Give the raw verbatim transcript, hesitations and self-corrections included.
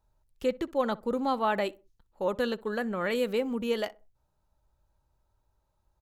கெட்டுப்போன குருமா வாடை, ஹோட்டலுக்குள்ள நுழையவே முடியல.